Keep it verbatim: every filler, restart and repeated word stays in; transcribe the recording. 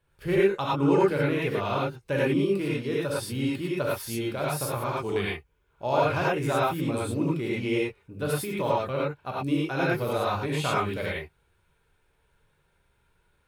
پھر اپلوڈ کرنے کے بعد ترمیم کے لیے تصویر کی تفصیل کا صفحہ کھولیں اور ہر اضافی مضمون کے لیے دستی طور پر اپنی الگ وضاحتیں شامل کریں۔